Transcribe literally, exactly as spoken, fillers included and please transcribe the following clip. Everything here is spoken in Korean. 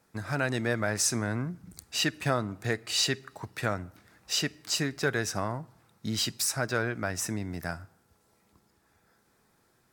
하나님의 말씀은 시편 백십구 편 십칠 절에서 이십사 절 말씀입니다.